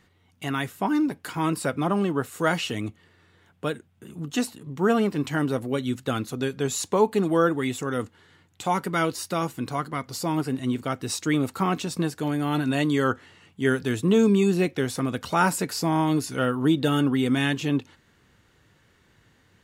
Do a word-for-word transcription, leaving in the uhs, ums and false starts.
And I find the concept not only refreshing, but just brilliant in terms of what you've done. So there, there's spoken word where you sort of talk about stuff and talk about the songs, and, and you've got this stream of consciousness going on, and then you're, you're, there's new music, there's some of the classic songs uh, redone, reimagined.